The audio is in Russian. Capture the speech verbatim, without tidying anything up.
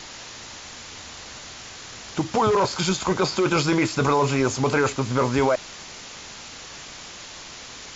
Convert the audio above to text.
Тупой урод, скажи, сколько стоит ежемесячное приложение, смотрел, что ты раздеваешь.